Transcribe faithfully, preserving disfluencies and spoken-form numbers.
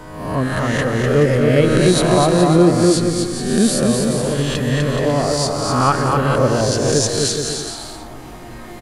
On contrary, bodily movements do so according to natural laws, not in accordance with physics.